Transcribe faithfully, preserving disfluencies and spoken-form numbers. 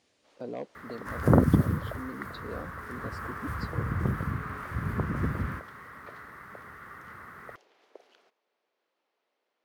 erlaubten dem amerikanischen Militär, in das Gebiet zurückzukehren.